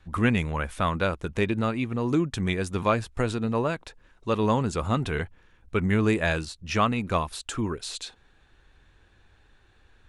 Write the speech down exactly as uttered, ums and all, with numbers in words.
grinning when I found out that they did not even allude to me as the Vice President-elect, let alone as a hunter, but merely as Johnny Goff's tourist.